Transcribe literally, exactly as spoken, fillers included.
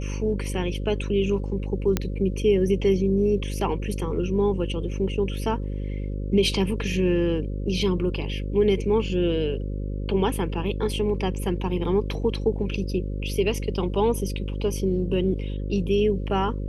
fou, que ça arrive pas tous les jours qu'on te propose de te muter aux États-Unis, tout ça. En plus, t'as un logement, voiture de fonction, tout ça. Mais je t'avoue que je j'ai un blocage. Honnêtement, je pour moi, ça me paraît insurmontable. Ça me paraît vraiment trop, trop compliqué. Je sais pas ce que t'en penses. Est-ce que pour toi, c'est une bonne idée ou pas?